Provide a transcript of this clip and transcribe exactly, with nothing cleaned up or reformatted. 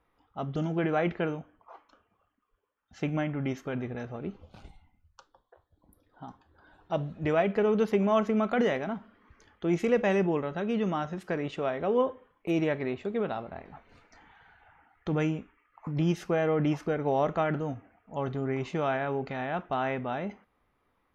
अब दोनों को डिवाइड कर दो, सिग्मा इंटू डी स्क्वायर दिख रहा है, सॉरी। हाँ, अब डिवाइड करोगे तो सिग्मा और सिग्मा कट जाएगा ना, तो इसीलिए पहले बोल रहा था कि जो मासेस का रेशियो आएगा वो एरिया के रेशियो के बराबर आएगा। तो भाई डी स्क्वायर और डी स्क्वायर को और काट दो, और जो रेशियो आया वो क्या आया, पाई बाय